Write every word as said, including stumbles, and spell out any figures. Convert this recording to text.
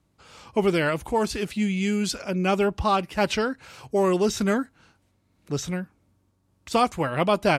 over there. Of course, if you use another podcatcher or a listener, listener software, how about that?